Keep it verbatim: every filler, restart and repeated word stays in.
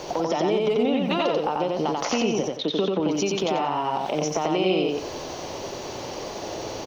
aux années deux mille deux, avec la crise sociopolitique qui a installé